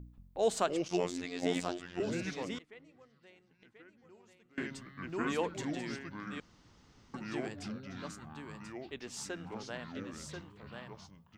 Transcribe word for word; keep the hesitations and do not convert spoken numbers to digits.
All such all boasting is evil. Such boasting is evil. If anyone then, if anyone knows the good, knows they ought to do, they ought to do it, doesn't do it. It is sin for them. It is sin for them.